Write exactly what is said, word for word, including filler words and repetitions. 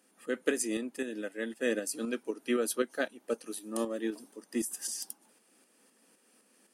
Fue presidente de la Real Federación Deportiva Sueca y patrocinó a varios deportistas.